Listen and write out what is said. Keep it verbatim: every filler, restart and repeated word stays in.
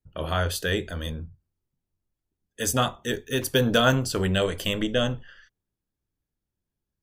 Ohio State. I mean, it's not, it, it's been done, so we know it can be done.